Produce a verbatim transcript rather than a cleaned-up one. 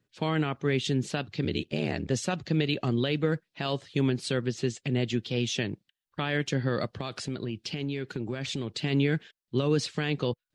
Foreign Operations Subcommittee and the Subcommittee on Labor, Health, Human Services, and Education. Prior to her approximately ten-year congressional tenure, Lois Frankel